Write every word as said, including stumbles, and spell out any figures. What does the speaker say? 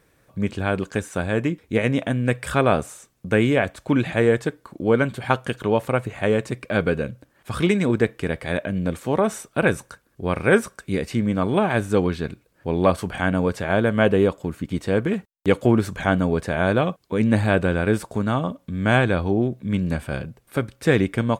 مثل هذه القصة هذه، يعني أنك خلاص ضيعت كل حياتك ولن تحقق الوفرة في حياتك أبدا. فخليني أذكرك على أن الفرص رزق، والرزق يأتي من الله عز وجل. والله سبحانه وتعالى ماذا يقول في كتابه؟ يقول سبحانه وتعالى: وإن هذا لرزقنا ما له من نفاد. فبالتالي كما